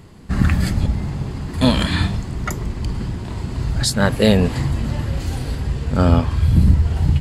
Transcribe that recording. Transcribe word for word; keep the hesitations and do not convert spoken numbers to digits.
Hmm. Pas natin. Oh.